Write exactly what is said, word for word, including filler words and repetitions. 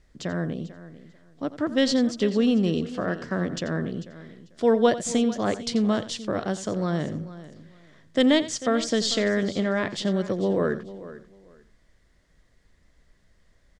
journey? What provisions do we need for our current journey, for what seems like too much for us alone? The next verses share an interaction with the Lord.